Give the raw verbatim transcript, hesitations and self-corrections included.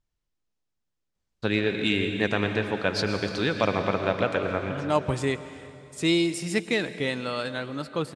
salir y netamente enfocarse en lo que estudia para no perder la plata, realmente. No, pues sí. Sí, sí sé que, que en, lo- en algunos call